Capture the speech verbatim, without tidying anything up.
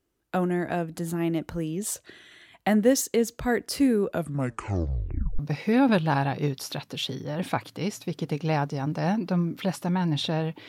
owner of Design It Please. And this is part two of my behöver lära ut strategier faktiskt, vilket är glädjande. De flesta människor